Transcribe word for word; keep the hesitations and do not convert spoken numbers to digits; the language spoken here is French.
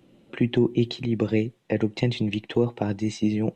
Plutôt équilibrée, elle obtient une victoire par décision